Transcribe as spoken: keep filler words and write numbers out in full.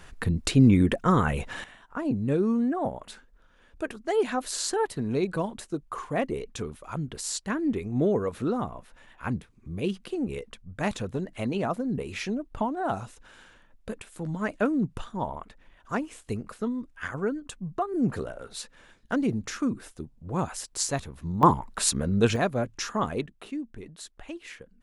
continued I. I know not. But they have certainly got the credit of understanding more of love, and making it better than any other nation upon earth. But for my own part, I think them arrant bunglers, and in truth the worst set of marksmen that ever tried Cupid's patience.